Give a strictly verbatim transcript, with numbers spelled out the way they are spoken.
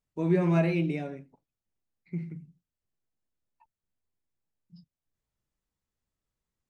वो भी हमारे इंडिया में।